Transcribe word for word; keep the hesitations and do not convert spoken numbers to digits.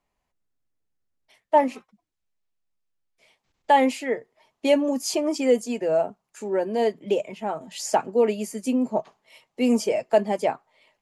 但是但是边牧清晰的记得主人的脸上闪过了一丝惊恐，并且跟他讲